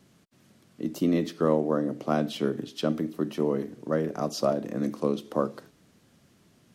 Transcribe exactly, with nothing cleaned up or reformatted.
A teenage girl wearing a plaid shirt is jumping for joy right outside an enclosed park.